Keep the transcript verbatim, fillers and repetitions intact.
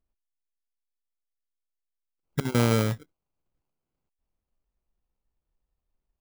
Hıı.